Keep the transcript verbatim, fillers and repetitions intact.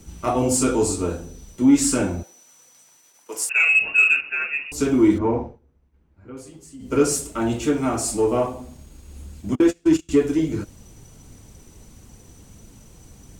A on se ozve. Tu jsem. Odsleduj ho. Hrozící prst a ničerná slova. Budeš-li štědrý k